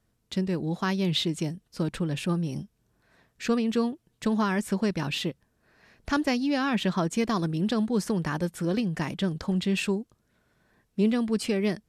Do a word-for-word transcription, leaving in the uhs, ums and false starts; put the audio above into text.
针对无花宴事件做出了说明。说明中，中华儿慈会表示，他们在一月二十号接到了民政部送达的责令改正通知书。民政部确认，